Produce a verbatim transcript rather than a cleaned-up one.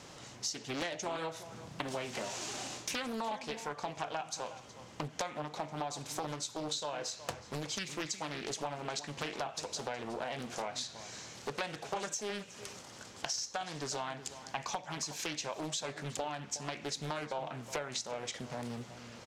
Simply let it dry off and away you go. If you're on the market for a compact laptop and don't want to compromise on performance or size, then the Q three twenty is one of the most complete laptops available at any price. The blend of quality, a stunning design and comprehensive feature also combine to make this mobile and very stylish companion.